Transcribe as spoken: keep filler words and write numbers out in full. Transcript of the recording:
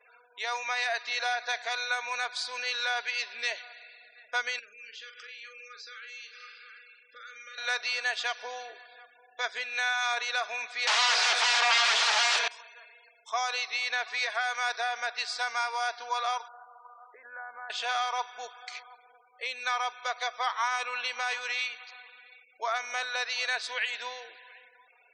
يوم يأتي لا تكلم نفس إلا بإذنه فمنهم شقي وسعيد فأما الذين شقوا ففي النار لهم فيها خالدين فيها ما دامت السماوات والأرض إلا ما شاء ربك إن ربك فعال لما يريد. وأما الذين سعدوا